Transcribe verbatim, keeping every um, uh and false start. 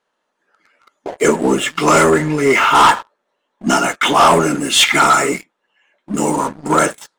It was glaringly hot, not a cloud in the sky, nor a breath